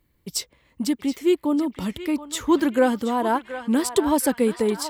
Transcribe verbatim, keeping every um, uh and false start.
अछि जे पृथ्वी कोनो भटकैत क्षुद्र ग्रह द्वारा नष्ट भऽ सकैत अछि।